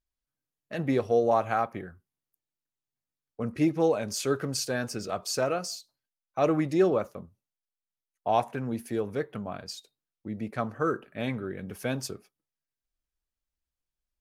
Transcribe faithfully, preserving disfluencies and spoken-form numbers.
and be a whole lot happier. When people and circumstances upset us, how do we deal with them? Often we feel victimized. We become hurt, angry, and defensive.